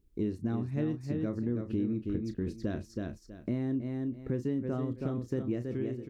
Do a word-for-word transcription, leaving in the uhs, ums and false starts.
It is now headed to Governor Jamie Pritzker's desk. And, and President Donald Trump said yesterday